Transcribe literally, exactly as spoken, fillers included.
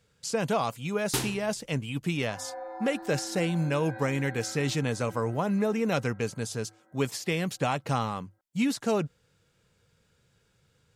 Sent off U S P S and U P S. Make the same no-brainer decision as over one million other businesses with Stamps dot com. Use code